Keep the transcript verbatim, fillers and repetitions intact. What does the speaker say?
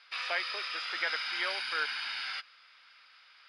cycle it just to get a feel for